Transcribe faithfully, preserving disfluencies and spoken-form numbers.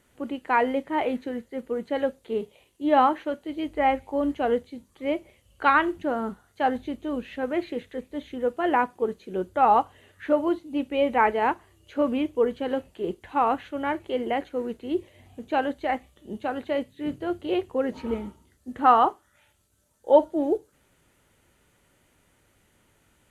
গল্পটি কার লেখা? এই চরিত্রের পরিচালক কে? ইয় সত্যজিৎ রায়ের কোন চলচ্চিত্রে কান চলচ্চিত্র উৎসবের শ্রেষ্ঠত্ব শিরোপা লাভ করেছিল? ট সবুজ দ্বীপের রাজা ছবির পরিচালক কে? ঠ সোনার কেল্লা ছবিটি চলচ্চিত্রিত কে করেছিলেন? ঢ অপু